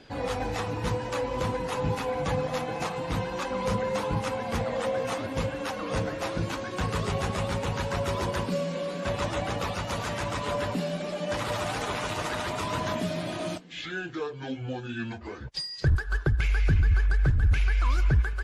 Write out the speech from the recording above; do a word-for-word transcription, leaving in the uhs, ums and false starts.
She ain't got no money in the bank.